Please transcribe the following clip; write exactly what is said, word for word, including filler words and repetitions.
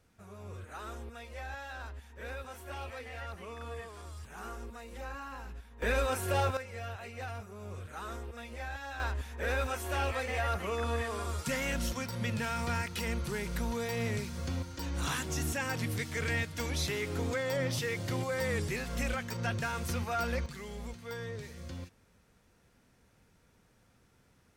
Dance with me now, I can't break away. आज सारी फिक्रें तू shake away, shake away. दिल थे रखता डांस वाले groove पे.